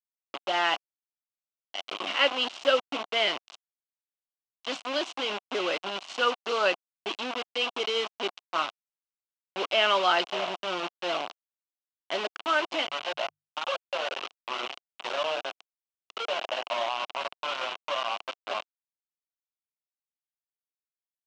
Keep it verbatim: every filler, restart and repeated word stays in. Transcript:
that had me so convinced. Just listening to it, and it's so good that you would think it is Hitchcock who analyzing his own film. And the content of it.